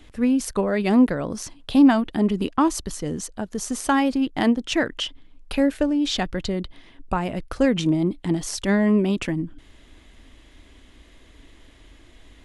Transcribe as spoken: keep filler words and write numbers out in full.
Three score young girls came out under the auspices of the society and the church, carefully shepherded by a clergyman and a stern matron.